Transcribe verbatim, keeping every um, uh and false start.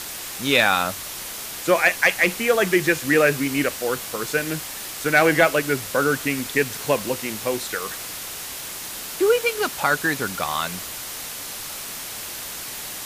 Yeah. So I, I, I feel like they just realized we need a fourth person. So now we've got, like, this Burger King Kids Club looking poster. Do we think the Parkers are gone?